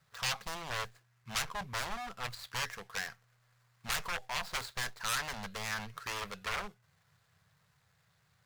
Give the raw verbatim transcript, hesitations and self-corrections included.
talking with Michael Bone of Spiritual Cramp. Michael also spent time in the band Creative Adult,